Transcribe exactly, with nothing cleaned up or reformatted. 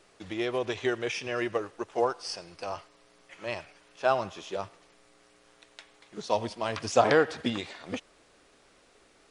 to be able to hear missionary reports, and uh, man, challenges, yeah. It was always my desire to be a missionary.